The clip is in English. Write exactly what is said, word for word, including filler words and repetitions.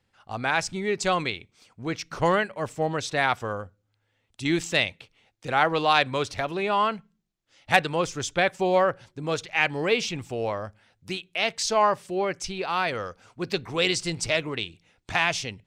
I'm asking you to tell me which current or former staffer do you think that I relied most heavily on, had the most respect for, the most admiration for, the X R four Ti-er with the greatest integrity, passion,